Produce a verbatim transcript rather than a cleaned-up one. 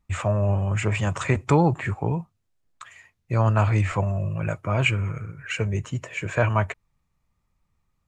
Ils font, je viens très tôt au bureau et en arrivant là-bas, je, je médite, je ferme ma